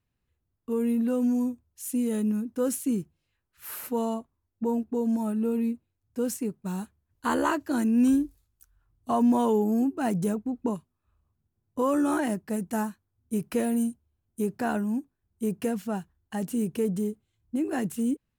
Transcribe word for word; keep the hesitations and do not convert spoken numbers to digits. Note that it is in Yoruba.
orin ló mú sí ẹnu tó sì fọ́ pọ́npọ́ mọ́ ọn lórí tó sì pa á. Alákàn ní ọmọ òun bàjẹ́ púpọ̀. Ó rán ẹ̀kẹta, ìkẹrin, ìkarùn-ún, ìkẹfà àti ìkeje nígbà tí